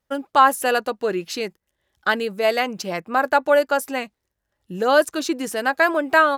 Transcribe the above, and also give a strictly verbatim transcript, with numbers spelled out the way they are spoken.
म्हूण पास जाला तो परिक्षेंत, आनी वेल्यान झेत मारता पळय कसलें. लज कशी दिसना काय म्हणटा हांव.